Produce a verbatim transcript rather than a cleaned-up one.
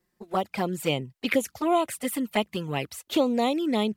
what comes in. Because Clorox disinfecting wipes kill ninety-nine